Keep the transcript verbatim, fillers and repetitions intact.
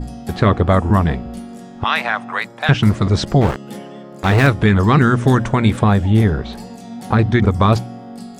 To talk about running. I have great passion for the sport. I have been a runner for twenty-five years. I do the bus,